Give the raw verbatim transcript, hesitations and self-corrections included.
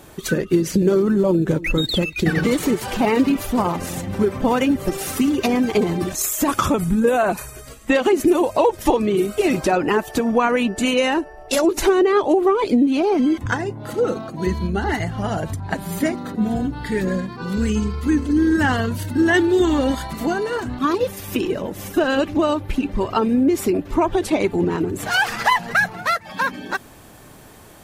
is no longer protected. This is Candy Floss reporting for C N N. Sacre bleu! There is no hope for me. You don't have to worry, dear. It'll turn out all right in the end. I cook with my heart, avec mon cœur, oui, with love, l'amour, voilà. I feel third world people are missing proper table manners.